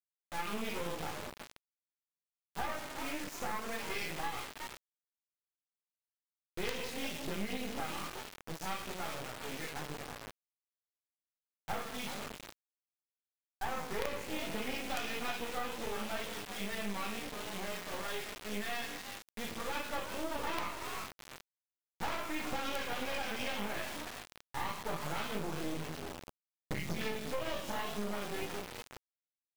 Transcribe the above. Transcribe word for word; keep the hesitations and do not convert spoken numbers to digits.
कानूनी व्यवस्था है। हर तीन साल में एक बार देश की जमीन का हिसाब किताब होना चाहिए। हर तीन और देश की जमीन का लेखा जोखा उसकी लंबाई कितनी है, मानी कितनी है, चौड़ाई कितनी है, इस प्रकार का पूरा हर तीस साल में करने का नियम है। आपको हैरानी हो गई, पिछले दो साल से मैं देखूं